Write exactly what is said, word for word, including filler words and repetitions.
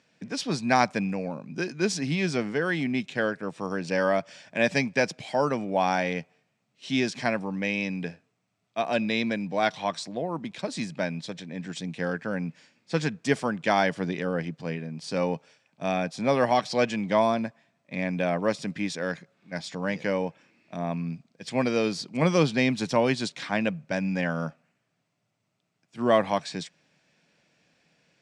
This was not the norm. This he is a very unique character for his era, and I think that's part of why he has kind of remained a, a name in Blackhawks lore, because he's been such an interesting character and such a different guy for the era he played in. So uh, it's another Hawks legend gone, and uh, rest in peace, Eric Nestorenko. Um, it's one of those one of those names that's always just kind of been there throughout Hawks history.